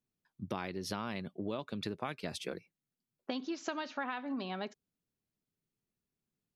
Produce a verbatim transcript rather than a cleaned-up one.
by Design. Welcome to the podcast, Jody. Thank you so much for having me. I'm excited.